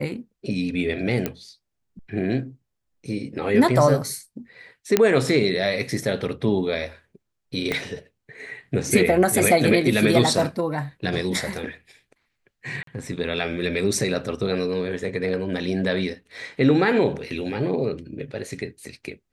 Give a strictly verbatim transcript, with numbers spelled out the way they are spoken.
¿ok? y viven menos. Ujú. Y no, yo No pienso, todos, sí, bueno, sí, eh, existe la tortuga y, el- no sí, pero sé, no la, sé si me- la alguien me- y la elegiría la medusa, tortuga. la medusa también. Así, pero la, la medusa y la tortuga no, no me parece que tengan una linda vida. El humano, el humano me parece que es el que